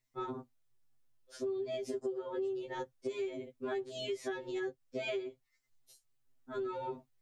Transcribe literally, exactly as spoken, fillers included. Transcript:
まあ、そのね、ずこが鬼になって、まあ、義勇さんに会って、あの、